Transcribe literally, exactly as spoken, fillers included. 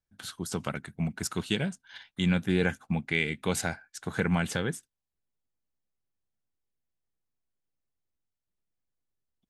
pues justo para que como que escogieras y no te diera como que cosa escoger mal, ¿sabes?